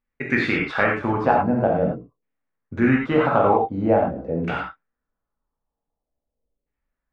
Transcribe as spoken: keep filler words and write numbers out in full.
뜻이 잘 들어오지 않는다면 늙게 하다로 이해하면 된다.